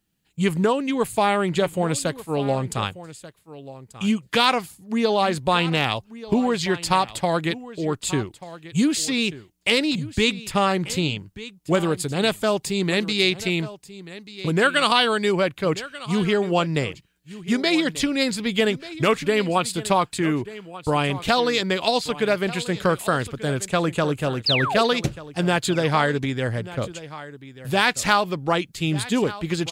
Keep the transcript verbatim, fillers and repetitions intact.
You've known you were firing Jeff Hornacek for a long time. You got to realize by now who was your top target or two. You see any big-time team, whether it's an N F L team, an N B A team, when they're going to hire a new head coach, you hear one name. You may hear two names at the beginning. Notre Dame wants to talk to Brian Kelly, and they also could have interest in Kirk Ferentz, but then it's Kelly, Kelly, Kelly, Kelly, Kelly, and that's who they hire to be their head coach. That's how the right teams do it, because it's